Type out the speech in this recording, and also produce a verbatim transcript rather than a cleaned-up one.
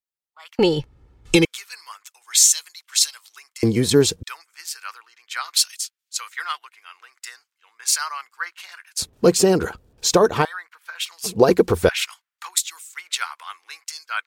like me. In a given month, over seventy percent of LinkedIn users don't visit other leading job sites. So if you're not looking on LinkedIn, you'll miss out on great candidates like Sandra. Start hiring professionals like a professional. Post your free job on linkedin dot